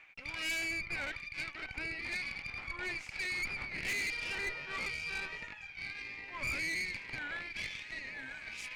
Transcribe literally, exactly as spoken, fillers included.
Drain activity increasing aging process. Wider ears.